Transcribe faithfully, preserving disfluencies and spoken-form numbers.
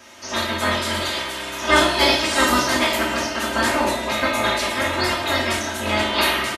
Satu lagi, selalu dari kita bosan dan lepas berbau untuk mengerjakan pelan-pelan dan sebenarnya.